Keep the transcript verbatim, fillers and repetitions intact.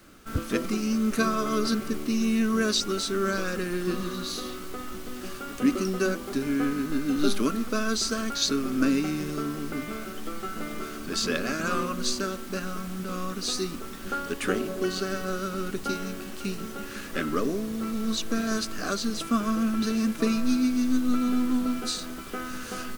Fifteen cars and fifteen restless riders, three conductors, twenty-five sacks of mail. They set out on a southbound Odyssey. The train pulls out of Kankakee and rolls past houses, farms, and fields.